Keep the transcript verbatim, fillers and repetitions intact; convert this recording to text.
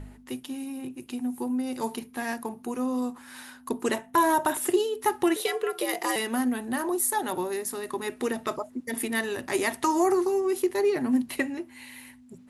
gente que, que no come o que está con puro, con puras papas fritas, por ejemplo, que además no es nada muy sano, porque eso de comer puras papas fritas al final hay harto gordo vegetariano, ¿me entiendes?